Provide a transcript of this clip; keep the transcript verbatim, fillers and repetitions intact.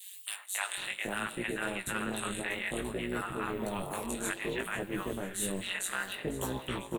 양식이나 전자의 돈이나 암호가 거짓이 말며 십만 신고